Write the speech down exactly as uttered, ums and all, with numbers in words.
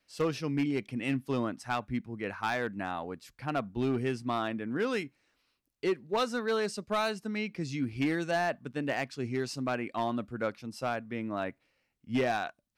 social media can influence how people get hired now, which kind of blew his mind. And really, it wasn't really a surprise to me because you hear that, but then to actually hear somebody on the production side being like, yeah,